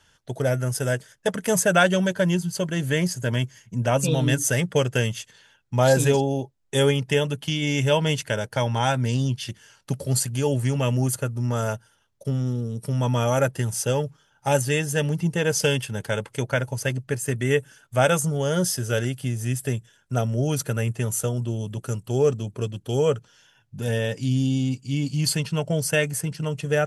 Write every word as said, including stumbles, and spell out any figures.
tô curado da ansiedade. Até porque a ansiedade é um mecanismo de sobrevivência também. Em dados Sim, momentos é importante. Mas sim, eu, eu entendo que realmente, cara, acalmar a mente, tu conseguir ouvir uma música de uma, com, com uma maior atenção, às vezes é muito interessante, né, cara? Porque o cara consegue perceber várias nuances ali que existem na música, na intenção do, do cantor, do produtor. É, e, e isso a gente não consegue se a gente não tiver